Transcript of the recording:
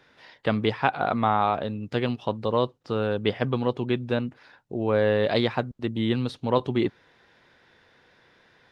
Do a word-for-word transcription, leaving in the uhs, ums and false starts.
كان بيحقق مع إن تاجر مخدرات آه، بيحب مراته جدا، واي حد بيلمس مراته